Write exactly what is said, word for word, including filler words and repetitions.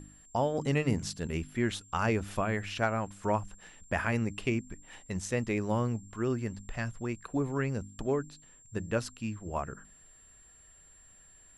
All in an instant a fierce eye of fire shot out froth behind the cape and sent a long, brilliant pathway quivering athwart the dusky water.